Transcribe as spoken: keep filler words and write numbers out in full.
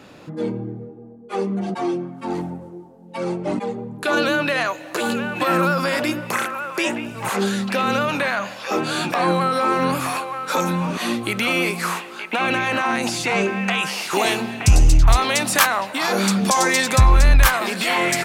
Gun them down, elevated, gun them down. I work on them, you dig? nine nine nine shit, when I'm in town, parties going down.